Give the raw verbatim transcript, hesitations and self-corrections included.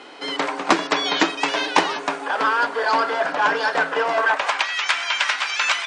तमाम गिरोह दे अख्तियारियां दे